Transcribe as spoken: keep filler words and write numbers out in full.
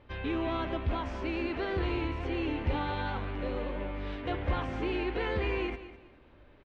You are the possibility, God, the possibility.